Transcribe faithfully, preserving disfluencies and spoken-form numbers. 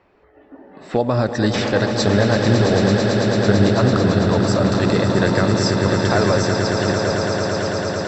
Vorbehaltlich redaktioneller Änderungen können die anderen Änderungsanträge entweder ganz oder teilweise akzeptiert werden.